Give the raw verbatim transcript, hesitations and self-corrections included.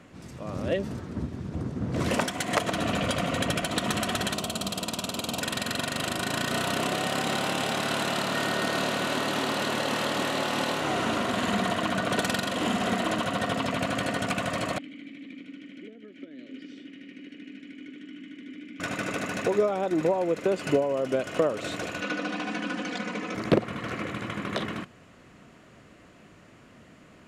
five, we'll go ahead and blow with this blower bit first.